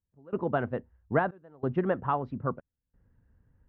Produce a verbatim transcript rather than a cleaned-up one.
political benefit rather than a legitimate policy purpose.